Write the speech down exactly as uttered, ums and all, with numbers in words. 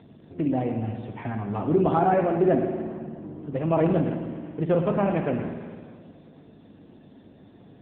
ഇല്ല എന്ന് സുബ്ഹാനല്ലാഹ്. ഒരു മഹാനായ പണ്ഡിതൻ അദ്ദേഹം പറയുന്നുണ്ട്, ഒരു ചെറുപ്പക്കാരനെ കണ്ടു.